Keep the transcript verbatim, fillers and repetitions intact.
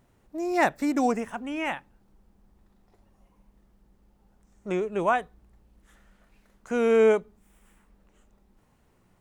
เนี่ยพี่ดูสิครับเนี่ยหรือหรือว่าคือ